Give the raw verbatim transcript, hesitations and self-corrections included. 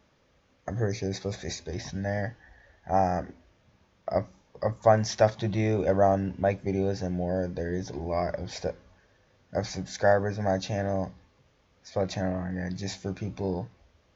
I'm pretty sure there's supposed to be space in there. Um, of, of fun stuff to do around mic videos and more. There is a lot of stuff of subscribers on my channel. Small channel again, just for people